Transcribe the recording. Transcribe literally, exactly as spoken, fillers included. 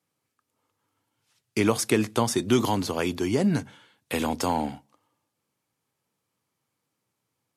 Et lorsqu'elle tend ses deux grandes oreilles de hyène, elle entend...